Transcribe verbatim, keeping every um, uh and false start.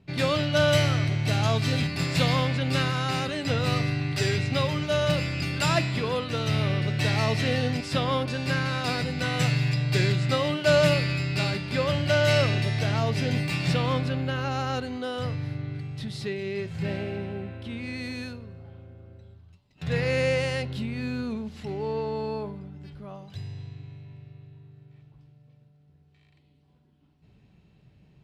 Your love, a thousand songs are not enough. There's no love like your love. A thousand songs are not enough. There's no love like your love. A thousand songs are not enough to say thank you. Thank you for the cross.